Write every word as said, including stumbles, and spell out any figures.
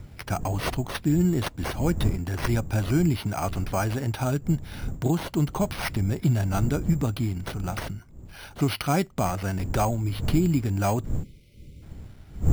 Ausdruckswillen ist bis heute in der sehr persönlichen Art und Weise enthalten, Brust- und Kopfstimme ineinander übergehen zu lassen. So streitbar seine gaumig-kehligen Laute